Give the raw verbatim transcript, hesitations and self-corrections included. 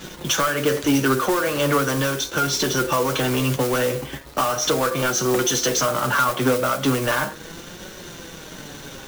to try to get the, the recording and or the notes posted to the public in a meaningful way. Uh, still working on some of the logistics on, on how to go about doing that.